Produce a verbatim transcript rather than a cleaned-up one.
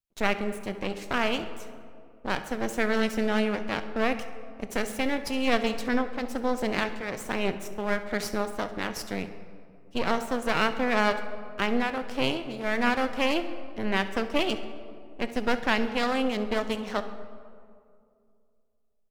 Dragons Did They Fight? Lots of us are really familiar with that book. It's a synergy of eternal principles and accurate science for personal self-mastery. He also is the author of I'm Not Okay, You're Not Okay, and That's Okay. It's a book on healing and building health